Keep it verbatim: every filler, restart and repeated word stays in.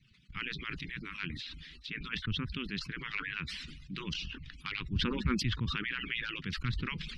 Alex Martínez Nogales, siendo estos actos de extrema gravedad. dos. Al acusado Francisco Javier Almeida López Castro,